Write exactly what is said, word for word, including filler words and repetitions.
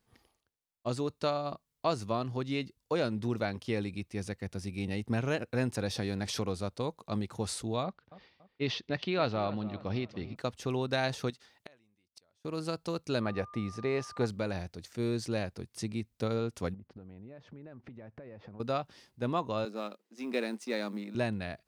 azóta az van, hogy így olyan durván kielégíti ezeket az igényeit, mert re- rendszeresen jönnek sorozatok, amik hosszúak, és neki az a mondjuk a hétvégi kapcsolódás, hogy elindítja a sorozatot, lemegy a tíz rész, közben lehet, hogy főz, lehet, hogy cigit tölt, vagy mit tudom én, ilyesmi, nem figyel teljesen oda, de maga az az ingerenciája, ami lenne